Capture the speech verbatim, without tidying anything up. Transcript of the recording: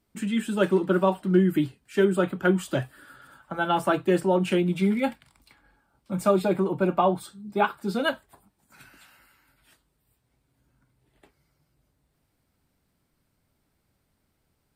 Introduces like a little bit about the movie, shows like a poster, and then has like there's Lon Chaney Junior and tells you like a little bit about the actors in it.